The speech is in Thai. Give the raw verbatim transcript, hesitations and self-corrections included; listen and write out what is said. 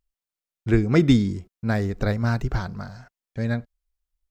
หรือไม่ดีในไตรมาสที่ผ่านมาเพราะฉะนั้น